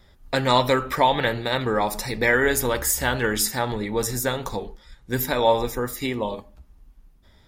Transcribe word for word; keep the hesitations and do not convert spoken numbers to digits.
Another prominent member of Tiberius Alexander's family was his uncle, the philosopher Philo.